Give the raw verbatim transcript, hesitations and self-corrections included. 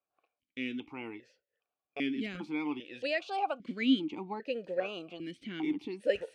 in the prairies. And its yeah. personality is... We actually have a grange, a working grange in this town, which is, like,